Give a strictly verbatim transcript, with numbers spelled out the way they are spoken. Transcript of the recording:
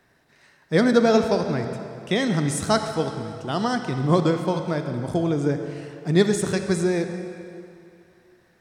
היום נדבר על פורטנייט. כן, המשחק פורטנייט. למה? כי אני מאוד אוהב פורטנייט, אני מכור לזה. אני אוהב לשחק בזה